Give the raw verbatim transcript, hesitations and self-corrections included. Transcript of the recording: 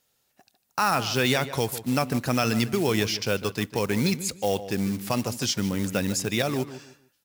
A że jako w, na tym kanale nie było jeszcze do tej pory nic o tym fantastycznym moim zdaniem serialu,